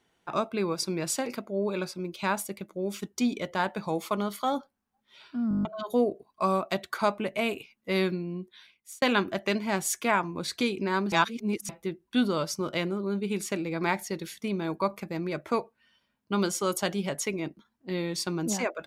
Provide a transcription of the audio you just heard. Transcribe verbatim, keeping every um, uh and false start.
oplever, som jeg selv kan bruge, eller som min kæreste kan bruge, fordi at der er et behov for noget fred, mm. og noget ro, og at koble af, øhm, selvom at den her skærm måske nærmest ja. det byder os noget andet, uden vi helt selv lægger mærke til det, fordi man jo godt kan være mere på, når man sidder og tager de her ting ind, øh, som man ja. ser på